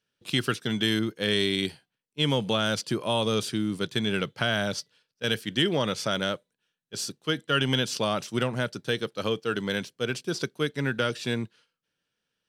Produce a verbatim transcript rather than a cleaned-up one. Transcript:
Kiefer's going to do a email blast to all those who've attended in the past that if you do want to sign up, it's a quick thirty minute slots. We don't have to take up the whole thirty minutes, but it's just a quick introduction.